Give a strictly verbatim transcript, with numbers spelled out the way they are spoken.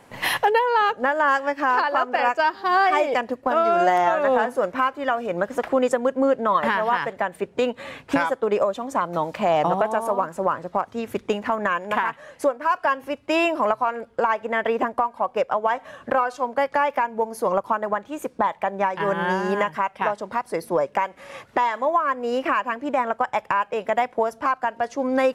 น่ารักน่ารักไหมคะความรักจะให้ให้กันทุกวันอยู่แล้วนะคะส่วนภาพที่เราเห็นเมื่อสักครู่นี้จะมืดๆหน่อยเพราะว่าเป็นการฟิตติ้งที่สตูดิโอช่องสามหนองแขมแล้วก็จะสว่างๆเฉพาะที่ฟิตติ้งเท่านั้นนะคะส่วนภาพการฟิตติ้งของละครลายกินนารีทางกองขอเก็บเอาไว้รอชมใกล้ๆการบวงสรวงละครในวันที่สิบแปดกันยายนนี้นะคะรอชมภาพสวยๆกันแต่เมื่อวานนี้ค่ะทั้งพี่แดงแล้วก็แอคอาร์ตเองก็ได้โพสต์ภาพการประชุมใน